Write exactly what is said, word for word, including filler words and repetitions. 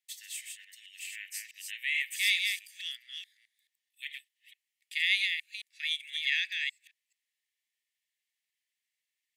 Putain, je suis gêné, je suis gêné. Vous avez fait quoi, non? Voyons. Ok, oui, oui, mon gars.